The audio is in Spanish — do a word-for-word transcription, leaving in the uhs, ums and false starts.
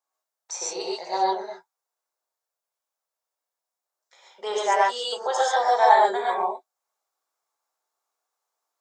Sí, es la luna. Desde aquí tú puedes observar la luna, ¿no?